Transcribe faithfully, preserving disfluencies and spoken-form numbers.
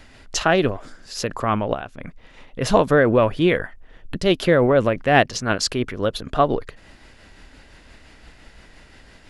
"Title," said Cromwell, laughing. "It's all very well here, but take care a word like that does not escape your lips in public."